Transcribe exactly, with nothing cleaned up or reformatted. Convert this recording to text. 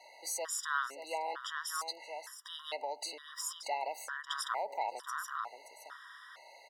beyond just able to data outcome.